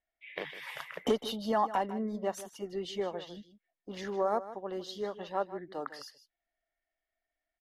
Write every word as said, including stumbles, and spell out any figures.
Étudiant à l'université de Géorgie, il joua pour les Georgia Bulldogs.